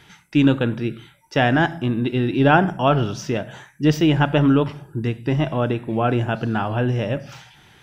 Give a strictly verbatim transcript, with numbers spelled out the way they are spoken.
तीनों country, China, Iran और Russia. जैसे यहाँ पे हम लोग देखते हैं और एक वर्ड यहाँ पे नावल है,